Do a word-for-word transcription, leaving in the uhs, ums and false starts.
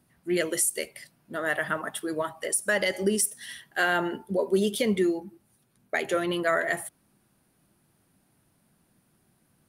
realistic, no matter how much we want this. But at least um, what we can do by joining our efforts